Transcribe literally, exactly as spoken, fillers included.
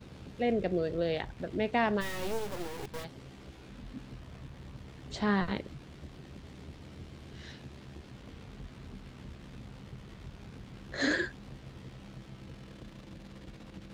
เล่นกับหนูอีกเลยอะแบบไม่กล้ามายุ่งกับหนูอีกเลยใช่